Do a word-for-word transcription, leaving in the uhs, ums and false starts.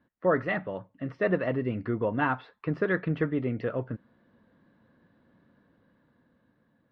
For example, instead of editing Google Maps, consider contributing to Open